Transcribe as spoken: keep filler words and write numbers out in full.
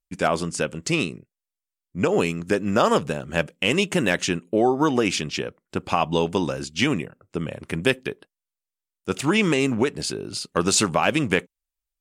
two thousand seventeen, knowing that none of them have any connection or relationship to Pablo Velez Junior, the man convicted. The three main witnesses are the surviving victim,